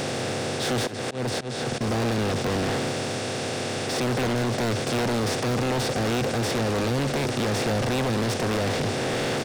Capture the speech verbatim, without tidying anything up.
sus esfuerzos valen la pena. Simplemente quiero instarlos a ir hacia adelante y hacia arriba en este viaje.